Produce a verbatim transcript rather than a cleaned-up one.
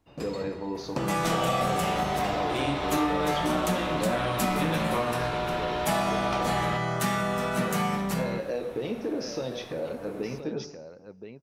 pela evolução é, é bem interessante, cara. É bem interessante, cara. É bem